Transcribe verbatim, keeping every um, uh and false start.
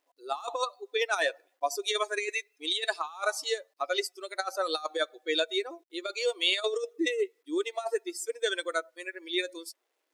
ලාභ උපේන ආයතන. පසුගිය වසරේදී මිලියන හාරසිය හතළිස් තුනකට ආසන්න ලාභයක් උපයලා තියෙනවා. ඒ වගේම මේ අවුරුද්දේ ජූනි මාසේ තිස් වෙනිදා වෙනකොටත් මෙන්නට මිලියන තුන්සිය